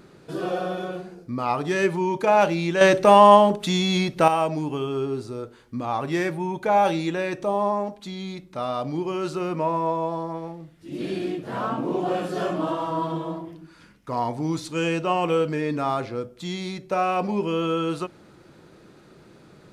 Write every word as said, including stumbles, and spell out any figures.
Mariez-vous car il est en petite amoureuse. Mariez-vous car il est en petite amoureusement. Petite amoureusement. Quand vous serez dans le ménage, petite amoureuse.